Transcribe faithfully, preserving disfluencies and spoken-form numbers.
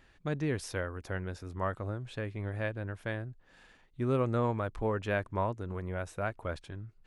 "My dear sir," returned Missus Markleham, shaking her head and her fan, "you little know my poor Jack Maldon when you ask that question.